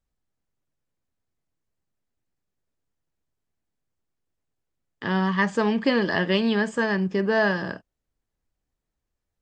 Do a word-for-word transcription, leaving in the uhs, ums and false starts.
آه، حاسة ممكن الأغاني مثلا كده.